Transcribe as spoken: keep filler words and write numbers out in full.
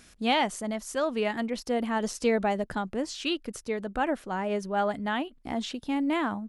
Yes, and if Sylvia understood how to steer by the compass, she could steer the butterfly as well at night as she can now.